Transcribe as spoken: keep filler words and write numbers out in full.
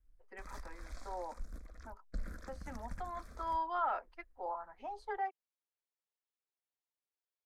ってるかというと、なんか私もともとは結構あの編集ライ